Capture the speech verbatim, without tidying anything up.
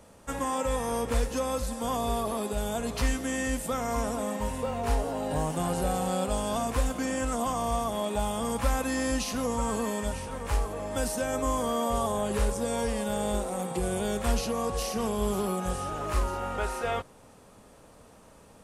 ما رو به جز مادر کی میفهم آنا زهرا ببین حالم پریشونه مثل موهای زینب که نشد شونه مثل